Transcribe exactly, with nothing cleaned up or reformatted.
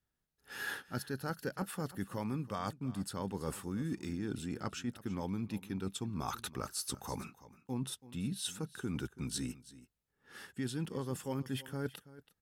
Als der Tag der Abfahrt gekommen, baten die Zauberer früh, ehe sie Abschied genommen, die Kinder zum Marktplatz zu kommen. Und dies verkündeten sie: Wir sind eurer Freundlichkeit